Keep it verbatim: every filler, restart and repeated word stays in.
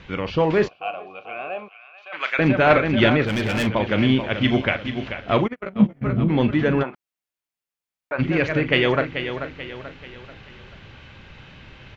Pedro Solbes. Ara ho defrenarem. Sembla que anem tard i a més a més anem pel camí equivocat. Avui li pregunto Montilla en una... garanties té que hi haurà...